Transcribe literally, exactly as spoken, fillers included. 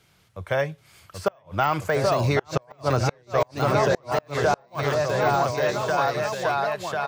Okay? So now I'm facing here, so I'm going to say, so I'm going to say,